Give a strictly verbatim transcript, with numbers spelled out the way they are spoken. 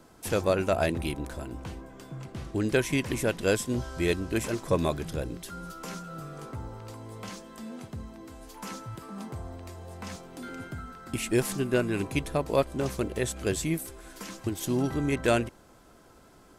Verwalter eingeben kann. Unterschiedliche Adressen werden durch ein Komma getrennt. Ich öffne dann den GitHub-Ordner von Espressif und suche mir dann